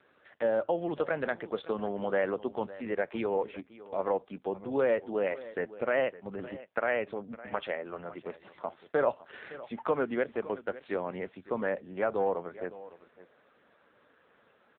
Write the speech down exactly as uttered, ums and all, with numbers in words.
Eh, ho voluto prendere anche questo nuovo modello. Tu considera che io avrò tipo due due S, tre modelli, tre, sono un macello ne ho di questi mouse, però siccome ho diverse postazioni e siccome li adoro perché